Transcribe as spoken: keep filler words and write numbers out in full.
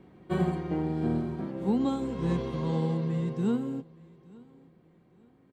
Vous m'avez promis de